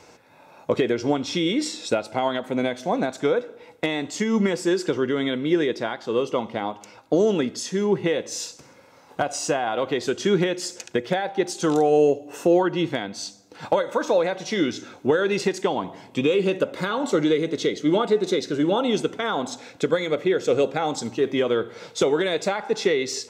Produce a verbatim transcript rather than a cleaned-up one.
Okay, there's one cheese, so that's powering up for the next one, that's good. And two misses, because we're doing an melee attack, so those don't count. Only two hits. That's sad. Okay, so two hits, the cat gets to roll four defense. All right, first of all, we have to choose, where are these hits going? Do they hit the pounce or do they hit the chase? We want to hit the chase because we want to use the pounce to bring him up here so he'll pounce and hit the other. So we're going to attack the chase.